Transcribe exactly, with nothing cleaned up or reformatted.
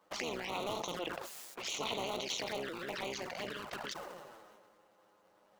في علاقة برضه، مش واحدة يقعد يشتغل ويقول لك عايزة أتقابل وتاكل سوا.